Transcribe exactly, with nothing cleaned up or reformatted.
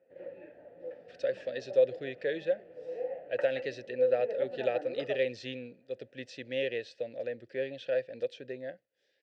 Twijfel van, is het wel de goede keuze? Uiteindelijk is het inderdaad ook, je laat aan iedereen zien dat de politie meer is dan alleen bekeuringen schrijven en dat soort dingen.